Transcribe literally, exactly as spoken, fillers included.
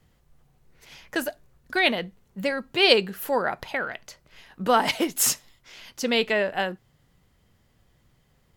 Because, granted, they're big for a parrot, but to make a, a